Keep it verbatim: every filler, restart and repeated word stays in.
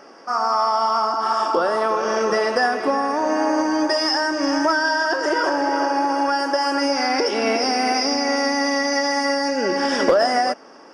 ويمددكم بأموال وبنين